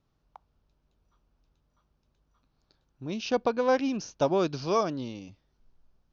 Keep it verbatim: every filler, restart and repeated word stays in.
Мы еще поговорим с тобой, Джонни.